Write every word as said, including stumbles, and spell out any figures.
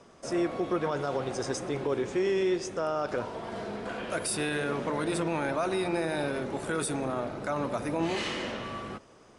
Πού προτιμάς να αγωνίζεσαι, στην κορυφή ή στα άκρα? Εντάξει, ο προπονητής που με βάλει είναι υποχρέωση μου να κάνω το καθήκον μου.